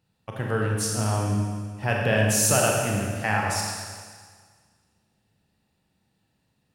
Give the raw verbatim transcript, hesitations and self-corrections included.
convergence um, had been set up in the past.